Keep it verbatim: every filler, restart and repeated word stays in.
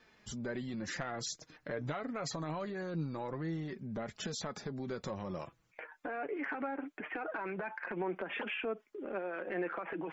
در این نشست در رسانه‌های نروژ در چه سطح بوده تا حالا؟ این خبر بسیار اندک منتشر شد، انعکاس